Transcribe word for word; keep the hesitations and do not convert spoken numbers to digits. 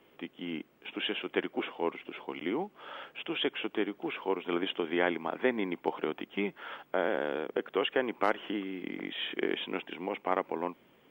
στους εσωτερικούς χώρους του σχολείου. Στους εξωτερικούς χώρους, δηλαδή στο διάλειμμα, δεν είναι υποχρεωτική, ε, εκτός και αν υπάρχει συνοστισμός πάρα πολλών